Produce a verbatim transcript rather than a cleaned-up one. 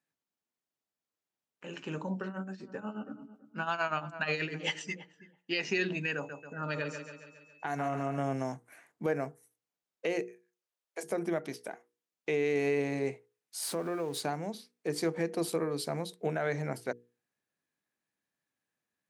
El que lo compra no necesita. No, no, no, no, no, no le iba a decir, iba a decir el dinero, pero no me calza. Ah, no, no, no, no. Bueno, eh, esta última pista. Eh, solo lo usamos, ese objeto solo lo usamos una vez en nuestra